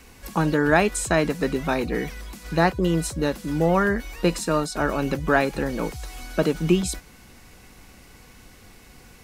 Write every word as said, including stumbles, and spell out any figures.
on the right side of the divider, that means that more pixels are on the brighter note. But if these